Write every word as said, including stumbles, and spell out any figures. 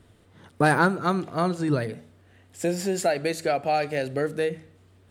Like, I'm I'm honestly, like, since it's, like, basically our podcast birthday,